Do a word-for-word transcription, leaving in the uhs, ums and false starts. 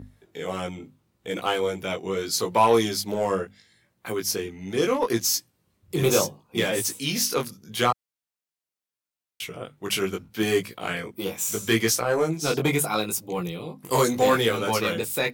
on an island that was, so Bali is more, I would say, middle. It's, it's middle. Yeah, yes. It's east of Java, which are the big island. Yes. The biggest islands. No, the biggest island is Borneo. Oh, in Borneo, yeah, in that's Borneo. right. The sec-